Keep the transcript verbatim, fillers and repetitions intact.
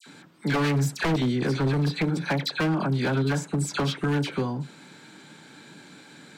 Going steady is a limiting factor on the adolescent social ritual.